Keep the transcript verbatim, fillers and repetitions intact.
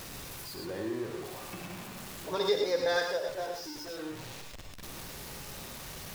I'm gonna get me a backup Pepsi soon.